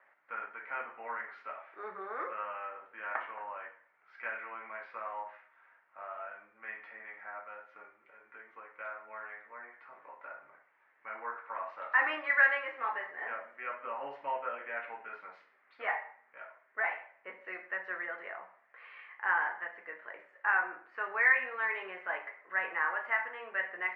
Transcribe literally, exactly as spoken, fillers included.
the the kind of the boring stuff. Mm-hmm. The the actual like scheduling myself uh, and maintaining habits and, and things like that. I'm learning learning a ton about that in my my work process. I mean, you're running a small business. Yep, yep. The whole small like the actual business. So, yeah. Yeah. Right. It's a that's a real deal. Uh, that's a good place. Um, so where are you learning is like right now what's happening, but the next